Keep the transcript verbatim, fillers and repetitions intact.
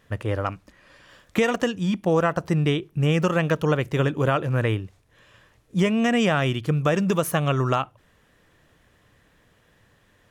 കേരളം. കേരളത്തിൽ ഈ പോരാട്ടത്തിൻ്റെ നേതൃരംഗത്തുള്ള വ്യക്തികളിൽ ഒരാൾ എന്ന നിലയിൽ എങ്ങനെയായിരിക്കും വരും ദിവസങ്ങളിലുള്ള